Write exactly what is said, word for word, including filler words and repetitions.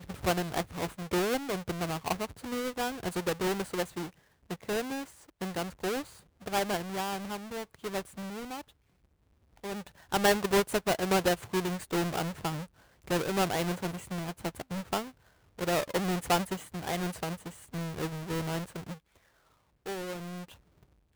mit Freunden einfach auf den Dom und bin danach auch noch zu mir gegangen. Also der Dom ist sowas wie eine Kirmes, in ganz groß, dreimal im Jahr in Hamburg, jeweils einen Monat. Und an meinem Geburtstag war immer der Frühlingsdom Anfang. Ich glaube, immer am einundzwanzigsten März hat es angefangen. Oder um den zwanzigsten, einundzwanzigsten, irgendwie neunzehnten Und